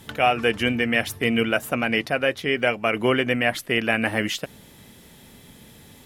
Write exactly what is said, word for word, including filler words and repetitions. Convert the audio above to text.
کال د جون د میاشتې نولسمه نیټه ده چې د غبرګولې د میاشتې له نهه ویشتمه